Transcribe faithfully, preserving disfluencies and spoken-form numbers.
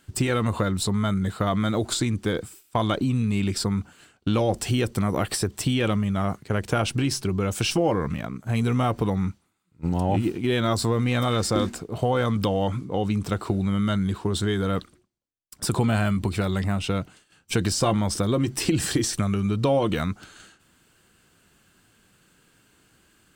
acceptera mig själv som människa, men också inte falla in i liksom latheten att acceptera mina karaktärsbrister och börja försvara dem igen. Hängde du med på de ja. grejerna? Alltså vad jag menar är så här att har jag en dag av interaktioner med människor och så vidare, så kommer jag hem på kvällen kanske, försöker sammanställa mitt tillfrisknande under dagen.